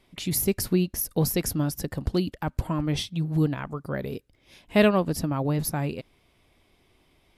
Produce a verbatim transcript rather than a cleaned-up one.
takes you six weeks or six months to complete. I promise you will not regret it. Head on over to my website,